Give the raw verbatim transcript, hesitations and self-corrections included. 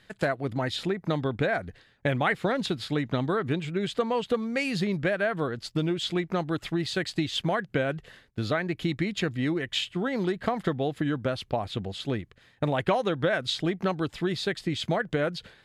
that with my Sleep Number bed. And my friends at Sleep Number have introduced the most amazing bed ever. It's the new Sleep Number three sixty Smart Bed, designed to keep each of you extremely comfortable for your best possible sleep. And like all their beds, Sleep Number three sixty Smart Beds